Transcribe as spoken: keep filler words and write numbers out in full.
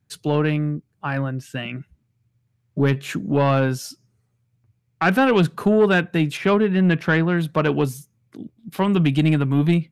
exploding island thing, which was, I thought it was cool that they showed it in the trailers, but it was from the beginning of the movie.